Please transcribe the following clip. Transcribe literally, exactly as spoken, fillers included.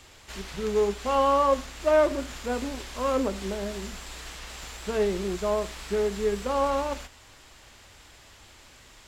If you will call service seven armored men, saying, "Dark, sturdy, dark,"